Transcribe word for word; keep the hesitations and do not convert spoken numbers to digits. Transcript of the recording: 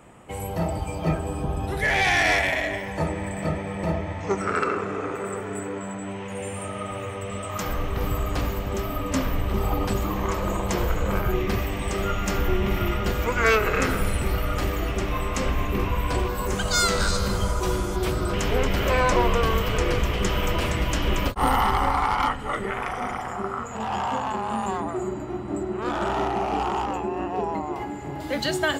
They're just not